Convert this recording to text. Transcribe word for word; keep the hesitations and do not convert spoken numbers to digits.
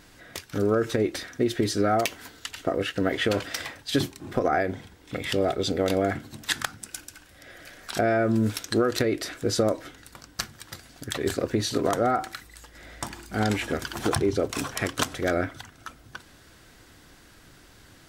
and rotate these pieces out. But we're just going to make sure, let's just put that in, make sure that doesn't go anywhere. Um, rotate this up, rotate these little pieces up like that, and I'm just going to flip these up and peg them together.